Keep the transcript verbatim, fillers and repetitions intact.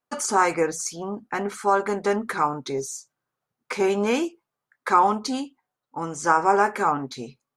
Uhrzeigersinn an folgenden Countys: Kane County und Zavala County.